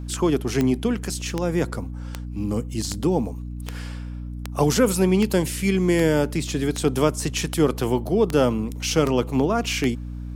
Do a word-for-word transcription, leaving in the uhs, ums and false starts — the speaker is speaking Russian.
сходят уже не только с человеком, но и с домом. А уже в знаменитом фильме тысяча девятьсот двадцать четвёртого года «Шерлок-младший»